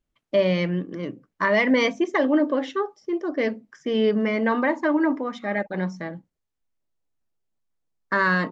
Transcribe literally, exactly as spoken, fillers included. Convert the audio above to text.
Eh, a ver, ¿me decís alguno? Pues yo siento que si me nombras alguno puedo llegar a conocer. Ah,